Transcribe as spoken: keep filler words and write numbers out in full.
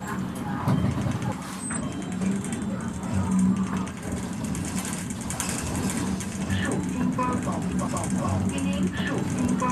树心包宝宝宝宝，给您树心包。